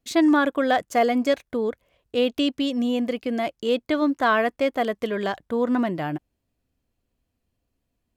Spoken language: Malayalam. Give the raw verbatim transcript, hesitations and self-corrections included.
പുരുഷന്മാർക്കുള്ള ചലഞ്ചർ ടൂർ എ.ടി.പി നിയന്ത്രിക്കുന്ന ഏറ്റവും താഴത്തെ തലത്തിലുള്ള ടൂർണമെന്റാണ്.